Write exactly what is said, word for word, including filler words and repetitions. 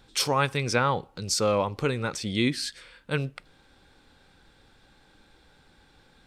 try things out. And so I'm putting that to use. And